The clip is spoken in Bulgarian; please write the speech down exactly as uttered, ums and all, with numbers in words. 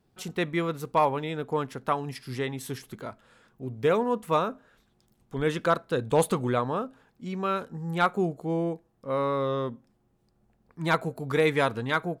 че те биват запалвани на клон черта унищожени също така. Отделно от това, понеже картата е доста голяма, има няколко, а, няколко грейвярда, няколко